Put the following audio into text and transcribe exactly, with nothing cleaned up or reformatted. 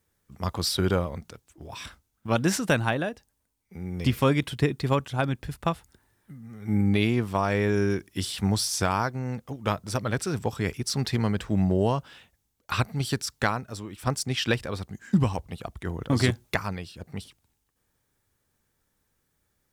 Markus Söder und boah. War das ist dein Highlight? Nee. Die Folge T V Total mit Piff Puff? Nee, weil ich muss sagen, oh, das hat man letzte Woche ja eh zum Thema mit Humor, hat mich jetzt gar, also ich fand es nicht schlecht, aber es hat mich überhaupt nicht abgeholt. Also okay. so gar nicht. Hat mich